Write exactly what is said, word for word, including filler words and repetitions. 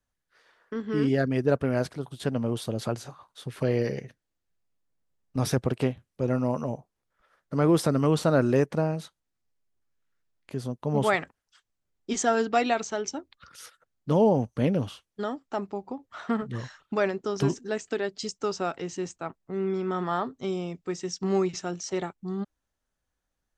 Ujú. Y a mí de la primera vez que lo escuché no me gustó la salsa. Eso fue, no sé por qué, pero no, no, no me gusta, no me gustan las letras, que son como, su- Bueno, ¿y sabes bailar salsa? no, menos, ¿No? Tampoco. no. Bueno, Tú, entonces la historia chistosa es esta. Mi mamá, eh, pues es muy salsera,